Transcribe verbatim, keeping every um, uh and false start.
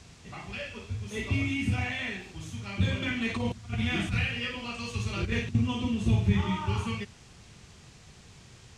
Et dit Israël, eux-mêmes les comprennent bien. Retournons d'où nous sommes venus.